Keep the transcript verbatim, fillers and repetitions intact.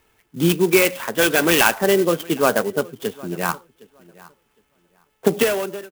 미국의 좌절감을 나타낸 것이기도 하다고 덧붙였습니다. 국제원자력